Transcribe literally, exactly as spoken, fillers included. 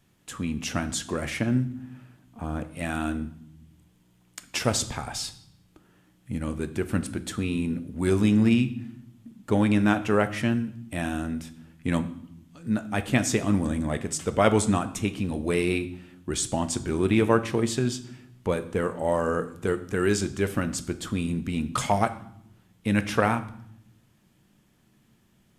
between transgression uh, and trespass. You know, the difference between willingly going in that direction and, you know, I can't say unwilling, like it's the Bible's not taking away responsibility of our choices, but there are there there is a difference between being caught in a trap